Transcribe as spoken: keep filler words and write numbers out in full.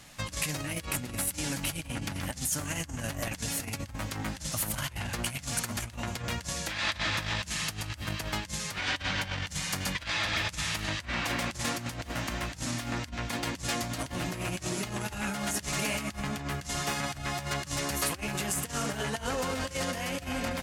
can make me feel a king and surrender everything a fire can control. Hold me in your arms again, strangers down a lonely lane.